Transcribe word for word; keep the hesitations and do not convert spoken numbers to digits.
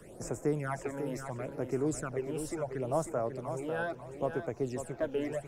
sostegno anche al Ministro, perché lui sa benissimo che la nostra autonomia, proprio perché è gestita bene,